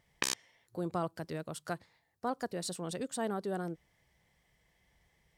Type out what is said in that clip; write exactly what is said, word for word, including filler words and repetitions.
kuin palkkatyö, koska palkkatyössä sulla on se yksi ainoa työnantaja.